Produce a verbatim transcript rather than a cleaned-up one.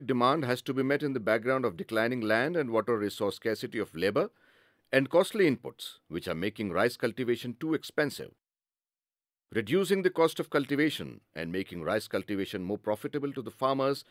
demand has to be met in the background of declining land and water resource scarcity of labor and costly inputs, which are making rice cultivation too expensive. Reducing the cost of cultivation and making rice cultivation more profitable to the farmers